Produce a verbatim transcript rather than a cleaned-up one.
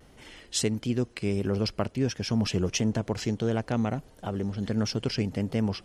sentido que los dos partidos, que somos el ochenta por ciento de la Cámara, hablemos entre nosotros e intentemos